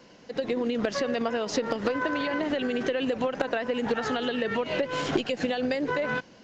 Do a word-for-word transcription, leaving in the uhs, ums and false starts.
Que es una inversión de más de doscientos veinte millones del Ministerio del Deporte a través del Instituto Nacional del Deporte y que finalmente